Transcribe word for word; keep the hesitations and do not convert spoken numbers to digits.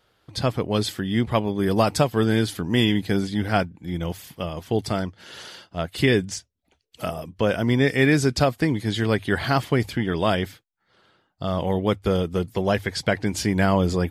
tough it was for you, probably a lot tougher than it is for me because you had, you know, f- uh, full-time uh, kids. Uh, but I mean, it, it is a tough thing because you're like, you're halfway through your life, uh, or what the, the, the life expectancy now is like